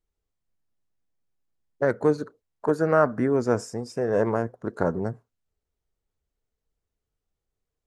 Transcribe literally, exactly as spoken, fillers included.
É, coisa, coisa na BIOS assim cê- é mais complicado, né?